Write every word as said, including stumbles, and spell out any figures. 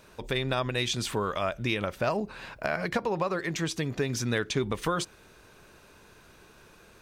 of Fame nominations for uh, the N F L. Uh, a couple of other interesting things in there, too. But first,